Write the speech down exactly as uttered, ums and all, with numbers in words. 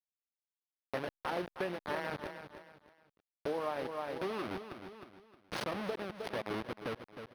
And I've been asked, or I heard somebody say that